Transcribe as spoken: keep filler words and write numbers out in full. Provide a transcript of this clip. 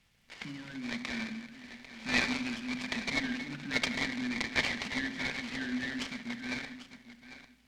You know, like uh, I have others look at the computer, look at the computer, and then they can extra computer package here and there and stuff like that.